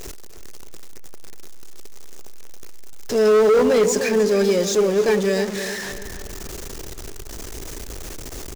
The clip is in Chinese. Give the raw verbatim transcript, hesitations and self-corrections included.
对，我我每次看的时候也是，我就感觉